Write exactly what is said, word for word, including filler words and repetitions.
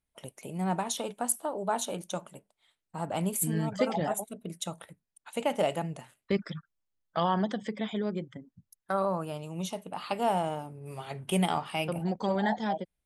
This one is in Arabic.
الشوكليت، لان انا بعشق الباستا وبعشق الشوكليت، فهبقى نفسي ان انا امم اجرب فكرة باستا بالشوكليت. على فكره هتبقى جامده. فكرة اه عامة فكرة حلوة جدا. اه يعني، ومش هتبقى حاجه معجنه او طب حاجه. مكوناتها